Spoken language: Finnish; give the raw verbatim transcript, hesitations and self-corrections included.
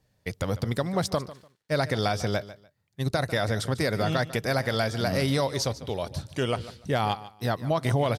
riittävyyttä, mikä mun mielestä on eläkeläiselle niin kuin tärkeä asia, koska me tiedetään kaikki, että eläkeläisillä ei ole isot tulot. Kyllä. Ja, ja muakin huolestuttaa